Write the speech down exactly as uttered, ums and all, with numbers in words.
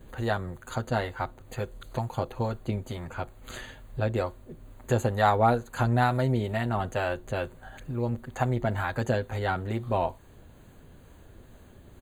พยายามเข้าใจครับเชิดต้องขอโทษจริงๆครับแล้วเดี๋ยวจะสัญญาว่าครั้งหน้าไม่มีแน่นอนจะจะร่วมถ้ามีปัญหาก็จะพยายามรีบบอก